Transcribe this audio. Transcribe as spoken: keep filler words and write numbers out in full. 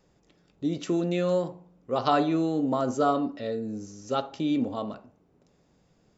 Lee Choo Neo Rahayu Mahzam and Zaqy Mohamad